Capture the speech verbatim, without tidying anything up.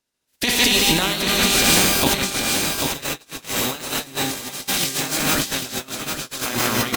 fifty-nine percent.